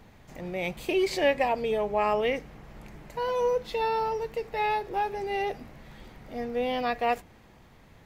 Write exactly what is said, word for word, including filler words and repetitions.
And then Keisha got me a wallet. Told y'all, look at that, loving it. And then I got